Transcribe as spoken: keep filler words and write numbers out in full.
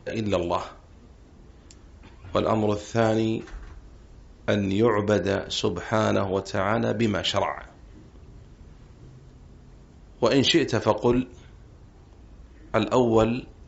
إلا الله. والأمر الثاني أن يعبد سبحانه وتعالى بما شرع. وإن شئت فقل الأول